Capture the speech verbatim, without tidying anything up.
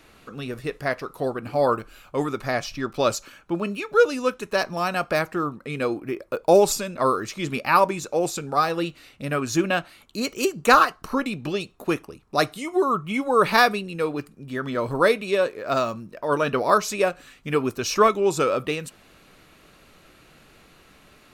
certainly have hit Patrick Corbin hard over the past year plus. But when you really looked at that lineup after, you know, Olsen, or excuse me, Albies, Olsen, Riley, and Ozuna, it, it got pretty bleak quickly. Like you were, you were having, you know, with Guillermo Heredia, um, Orlando Arcia, you know, with the struggles of, of Dan